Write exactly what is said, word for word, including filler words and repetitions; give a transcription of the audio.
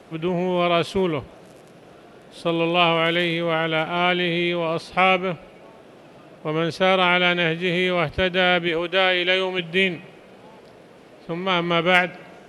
عبده ورسوله صلى الله عليه وعلى آله وأصحابه ومن سار على نهجه واهتدى بهداه إلى يوم الدين. ثم أما بعد،